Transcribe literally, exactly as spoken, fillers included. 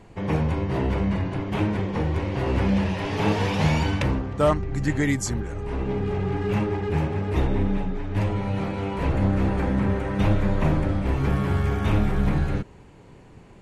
Там, где горит земля.